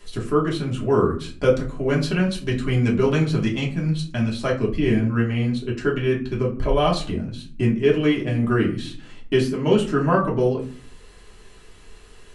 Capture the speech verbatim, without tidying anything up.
Mister Ferguson's words that the coincidence between the buildings of the Incans and the Cyclopean remains attributed to the Pelasgians in Italy and Greece is the most remarkable